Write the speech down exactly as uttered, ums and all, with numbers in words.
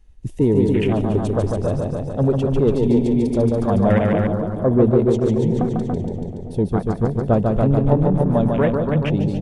The theories which I have expressed there, and which appear to you to be both chimerical, are really extremely practical. So practical that I depend upon them for my bread and cheese,